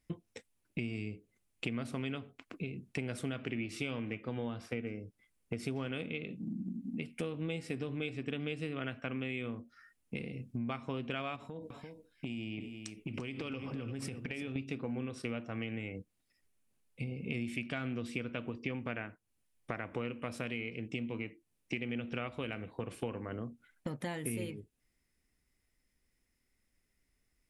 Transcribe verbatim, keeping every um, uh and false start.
eh, que más o menos eh, tengas una previsión de cómo va a ser. Eh, decir, bueno, eh, estos meses, dos meses, tres meses van a estar medio eh, bajo de trabajo y, y por ahí todos los, los meses previos, viste, como uno se va también eh, eh, edificando cierta cuestión para, para poder pasar eh, el tiempo que tiene menos trabajo de la mejor forma, ¿no? Total, Eh, sí.